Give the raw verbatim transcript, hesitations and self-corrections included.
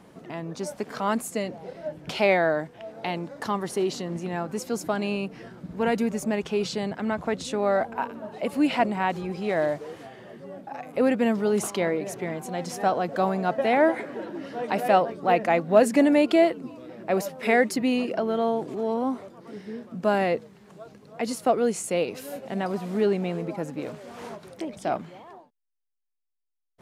And just the constant care and conversations, you know, this feels funny, what do I do with this medication? I'm not quite sure. If we hadn't had you here, it would have been a really scary experience. And I just felt like going up there, I felt like I was going to make it. I was prepared to be a little, little, but I just felt really safe. And that was really mainly because of you. Thank you. So.